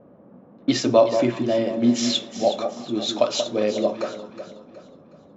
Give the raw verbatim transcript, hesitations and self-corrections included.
It's about fifty-nine minutes' walk to Scotts Square Block.